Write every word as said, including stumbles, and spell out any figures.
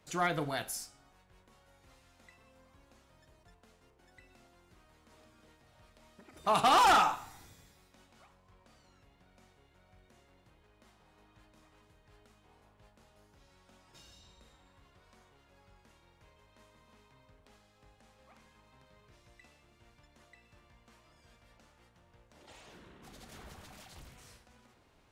Dry the wets. Aha!